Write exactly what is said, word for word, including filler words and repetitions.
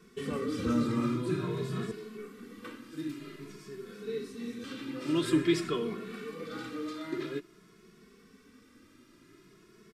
Uno su pisco.